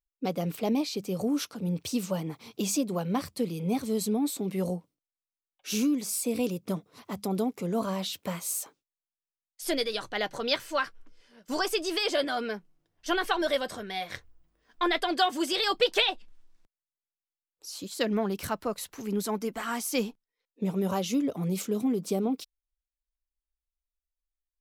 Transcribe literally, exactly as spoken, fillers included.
Madame Flamèche était rouge comme une pivoine et ses doigts martelaient nerveusement son bureau. Jules serrait les dents, attendant que l'orage passe. « Ce n'est d'ailleurs pas la première fois. Vous récidivez, jeune homme. J'en informerai votre mère. En attendant, vous irez au piquet !»« Si seulement les Crapox pouvaient nous en débarrasser !» murmura Jules en effleurant le diamant qui